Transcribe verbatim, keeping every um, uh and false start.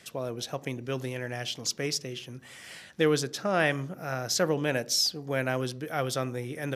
While I was helping to build the International Space Station, there was a time, uh, several minutes, when I was I was on the end